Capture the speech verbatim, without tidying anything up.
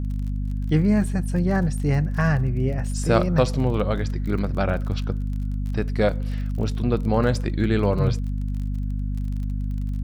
Ja vielä se, että se on jäänyt siihen ääniviestiin. Se, tosta mulla tuli oikeasti kylmät väreet, koska tiedätkö, musta tuntuu, että monesti yliluonnolliset